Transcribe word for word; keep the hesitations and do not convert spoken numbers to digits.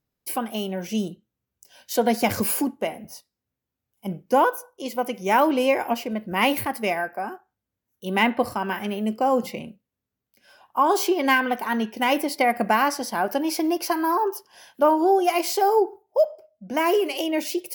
van energie. Zodat jij gevoed bent. En dat is wat ik jou leer als je met mij gaat werken. In mijn programma en in de coaching. Als je je namelijk aan die knijtersterke basis houdt, dan is er niks aan de hand. Dan rol jij zo op, blij en energiek